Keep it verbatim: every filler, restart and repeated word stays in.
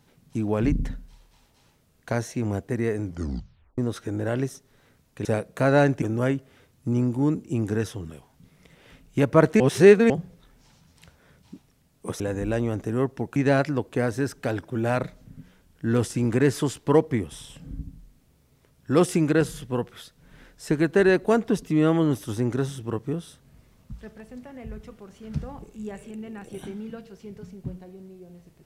igualita, casi en materia en términos generales, que o sea, cada entidad no hay ningún ingreso nuevo. Y a partir de o sea, la del año anterior, porque lo que hace es calcular los ingresos propios. Los ingresos propios. Secretaria, ¿de cuánto estimamos nuestros ingresos propios? Representan el ocho por ciento y ascienden a siete mil ochocientos cincuenta y un millones de pesos.